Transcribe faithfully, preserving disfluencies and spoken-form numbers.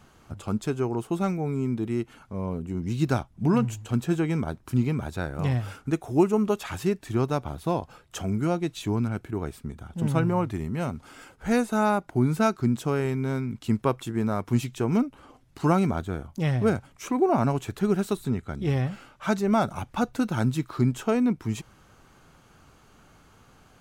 전체적으로 소상공인들이 어, 좀 위기다. 물론 음. 전체적인 분위기는 맞아요. 네. 근데 그걸 좀 더 자세히 들여다봐서 정교하게 지원을 할 필요가 있습니다. 좀 음. 설명을 드리면 회사 본사 근처에 있는 김밥집이나 분식점은 불황이 맞아요. 예. 왜? 출근을 안 하고 재택을 했었으니까요. 예. 하지만 아파트 단지 근처에 있는 분식